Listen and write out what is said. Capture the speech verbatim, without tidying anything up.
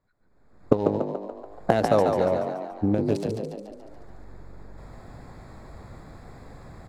तो ऐसा हो गया मेरे साथ।